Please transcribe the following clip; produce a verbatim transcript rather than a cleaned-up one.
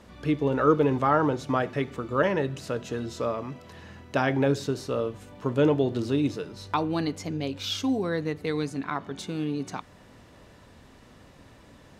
people in urban environments might take for granted, such as um, diagnosis of preventable diseases. I wanted to make sure that there was an opportunity to